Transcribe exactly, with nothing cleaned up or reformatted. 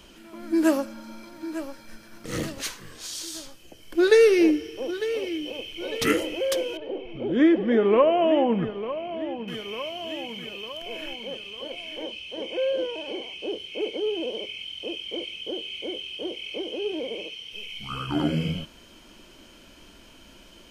No, no, no. Please, please, please. Leave me alone. Leave me alone. Leave me alone.